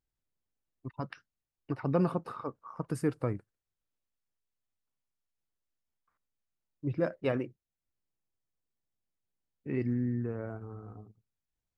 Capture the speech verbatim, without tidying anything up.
متحض- متحضرنا خط خ- خط سير طيب. مش لا يعني ال